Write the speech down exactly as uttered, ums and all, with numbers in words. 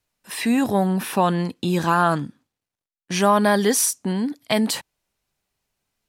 Führung von Iran. Journalisten enthüllen